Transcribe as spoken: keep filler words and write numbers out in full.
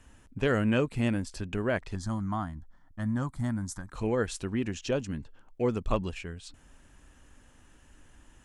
There are no canons to direct his own mind, and no canons that coerce the reader's judgment or the publisher's.